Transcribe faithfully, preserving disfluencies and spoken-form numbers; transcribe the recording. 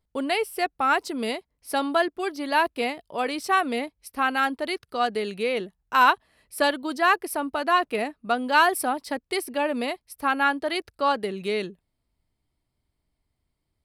उन्नैस सए पाँच मे सम्बलपुर जिलाकेँ ओडिशामे स्थानान्तरित कऽ देल गेल आ सरगुजाक सम्पदाकेँ बंगालसँ छत्तीसगढ़मे स्थानान्तरित कऽ देल गेल।